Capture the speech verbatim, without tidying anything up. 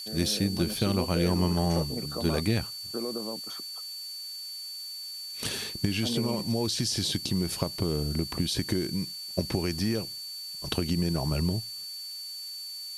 décident de faire leur allié au moment de la guerre. Mais justement, moi aussi, c'est ce qui me frappe le plus, c'est que on pourrait dire, entre guillemets, normalement,